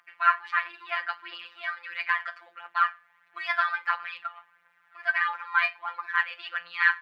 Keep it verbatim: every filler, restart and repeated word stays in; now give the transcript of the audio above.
ถึงว่าผู้ชายเฮียกับผู้หญิงเฮียมันอยู่ในการกระทุกระบาดมึงจะต้องมันกลับมาอีกหรอมึงจะไปเอาทำไมกูว่ามึงหาได้ดีกว่านี้นะ